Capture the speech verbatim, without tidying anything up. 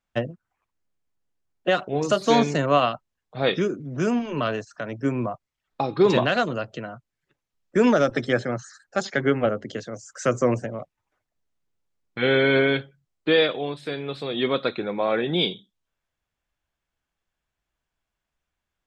え、いや、温草津温泉泉は、はい。ぐ、群馬ですかね、群馬。あ、群馬。じゃあ長野だっけな。群馬だった気がします。確か群馬だった気がします。草津温泉は。へえ。で、温泉のその湯畑の周りに、